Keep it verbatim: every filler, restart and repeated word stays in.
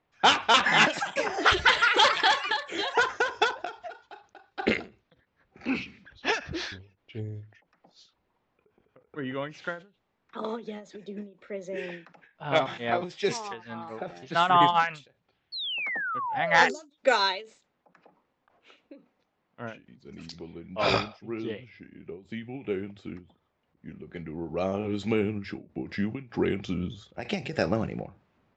Were you going, Scratch? Oh yes, we do need prison. Oh yeah, I was just prison. Oh, He's not on. Hang on. I love you guys. All right. She's an evil and dangerous. Oh, she does evil dances. You look into her eyes, man. She'll put you in trances. I can't get that low anymore.